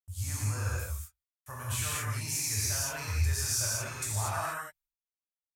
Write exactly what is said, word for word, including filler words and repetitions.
you live. From ensuring easy assembly and disassembly to honoring